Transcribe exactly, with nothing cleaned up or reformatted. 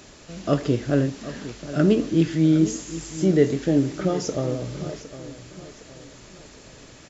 Okay, hold on. I mean, if we see the difference, cross or